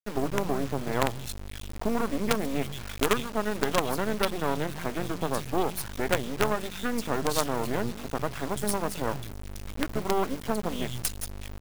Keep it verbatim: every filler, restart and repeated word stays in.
모두 모이셨네요. 콩으로 민경이님, 여론조사는 내가 원하는 답이 나오면 발견조사 같고 내가 인정하기 싫은 결과가 나오면 조사가 잘못된 것 같아요. 유튜브로 이창섭님,